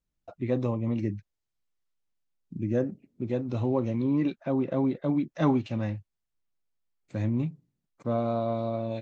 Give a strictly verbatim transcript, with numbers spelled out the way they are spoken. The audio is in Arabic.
بجد هو جميل جدا. بجد بجد هو جميل قوي قوي قوي قوي كمان. فاهمني؟ ف